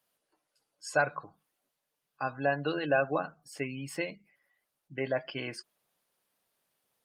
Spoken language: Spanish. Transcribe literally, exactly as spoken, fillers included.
Zarco. Hablando del agua, se dice de la que es